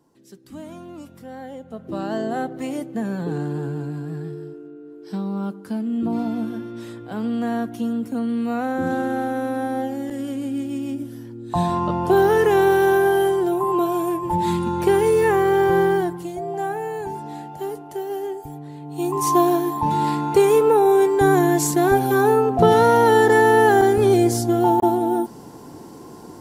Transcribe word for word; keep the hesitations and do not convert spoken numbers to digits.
Sa tuwing ika'y papalapit na, hawakan mo ang aking kamay. Para luman ika'y akin na tatalhin sa di mo nasahang paraiso.